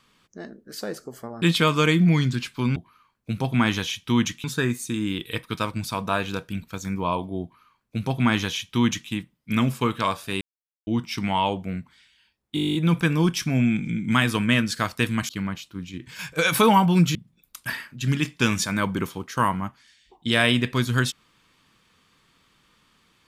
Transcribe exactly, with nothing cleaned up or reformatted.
É, é só isso que eu vou falar. Gente, eu adorei muito, tipo, um pouco mais de atitude, que não sei se é porque eu tava com saudade da Pink fazendo algo um pouco mais de atitude, que não foi o que ela fez no último álbum. E no penúltimo, mais ou menos, que ela teve uma, uma atitude... Foi um álbum de, de militância, né, o Beautiful Trauma. E aí depois o Her